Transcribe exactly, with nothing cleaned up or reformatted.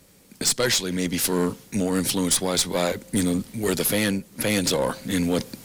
especially maybe for more influence-wise by, you know, where the fan fans are and what